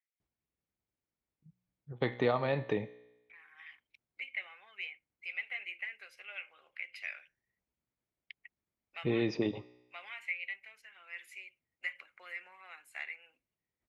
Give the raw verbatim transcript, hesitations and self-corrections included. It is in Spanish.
Efectivamente. Ah, viste, vamos bien. Si me entendiste entonces lo del juego, qué chévere. Vamos a, Sí, sí. vamos a seguir entonces a ver si después podemos avanzar en